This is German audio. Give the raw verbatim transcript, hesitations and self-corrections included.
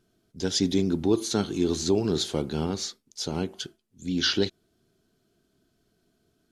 Dass sie den Geburtstag ihres Sohnes vergaß, zeigt, wie schlecht